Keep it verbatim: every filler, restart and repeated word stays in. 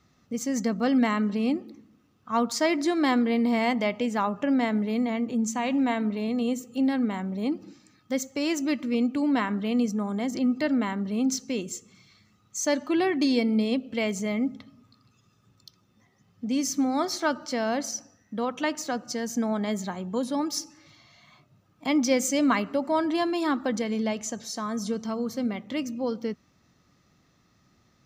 This is double membrane. Outside जो membrane है that is outer membrane and inside membrane is inner membrane. The space between two membrane is known as intermembrane space. Circular D N A present these small structures, dot-like structures known as ribosomes. And जैसे mitochondria में यहाँ पर jelly like substance जो था वो उसे matrix बोलते थे,